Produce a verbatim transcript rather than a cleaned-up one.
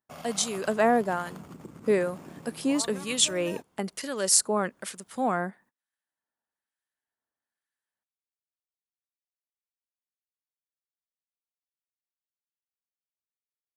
a Jew of Aragon, who, accused of usury and pitiless scorn for the poor,